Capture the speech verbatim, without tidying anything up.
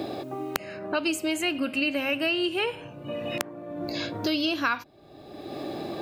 अब इसमें से गुठली रह गई है तो ये हाफ